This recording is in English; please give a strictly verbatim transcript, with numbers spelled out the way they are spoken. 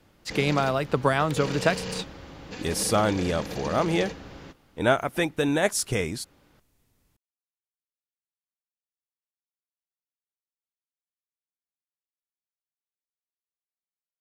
This game, I like the Browns over the Texans. Yes, sign me up for it. I'm here. And I, I think the next case...